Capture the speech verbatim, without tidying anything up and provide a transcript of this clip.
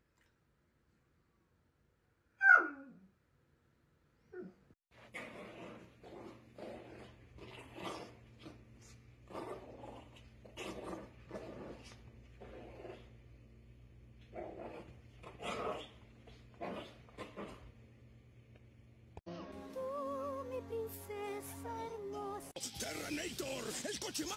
Terranator, el coche más